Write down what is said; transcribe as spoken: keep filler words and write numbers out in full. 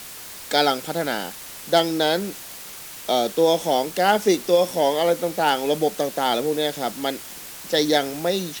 กำลังพัฒนาดังนั้นตัวของกราฟิกตัวของอะไรต่างๆระบบต่างๆแล้วพวกนี้ครับมันจะยังไม่